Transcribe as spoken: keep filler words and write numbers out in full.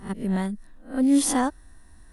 Amen. On yourself?